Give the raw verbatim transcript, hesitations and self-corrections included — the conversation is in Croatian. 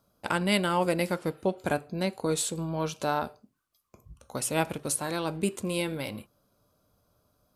a ne na ove nekakve popratne koje su možda, koje sam ja pretpostavljala, bitnije meni.